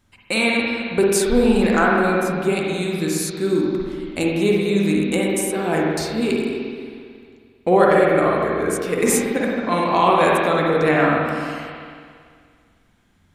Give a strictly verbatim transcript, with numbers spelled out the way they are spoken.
In between, I'm going to get you the scoop and give you the inside tea, or eggnog in this case, on all that's going to go down.